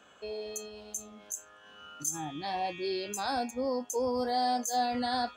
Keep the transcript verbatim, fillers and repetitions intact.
मनदि Madhupur Ganpati